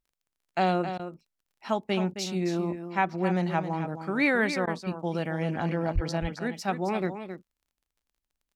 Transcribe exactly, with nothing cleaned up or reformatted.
of helping to have women have longer careers, or people that are in underrepresented groups have longer